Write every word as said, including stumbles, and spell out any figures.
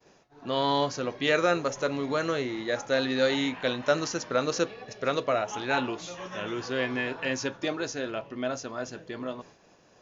No se lo pierdan, va a estar muy bueno y ya está el video ahí calentándose, esperándose, esperando para salir a luz. A luz en, en septiembre, es la primera semana de septiembre, ¿no?